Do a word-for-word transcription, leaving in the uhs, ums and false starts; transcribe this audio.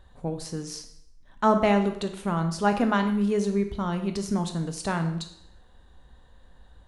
Horses. Albert looked at Franz like a man who hears a reply he does not understand.